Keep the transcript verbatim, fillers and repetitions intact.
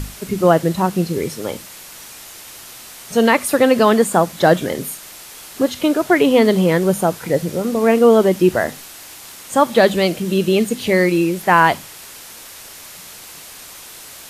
the people I've been talking to recently. So next, we're going to go into self-judgments, which can go pretty hand in hand with self-criticism, but we're going to go a little bit deeper. Self-judgment can be the insecurities that